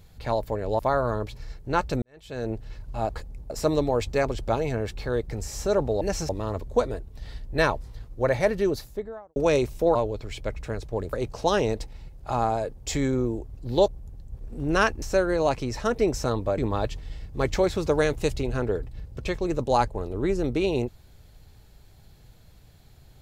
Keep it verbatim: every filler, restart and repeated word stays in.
California law firearms, not to mention uh, some of the more established bounty hunters carry a considerable necessary amount of equipment. Now, what I had to do was figure out a way for, uh, with respect to transporting, for a client uh, to look not necessarily like he's hunting somebody too much. My choice was the Ram fifteen hundred, particularly the black one. The reason being,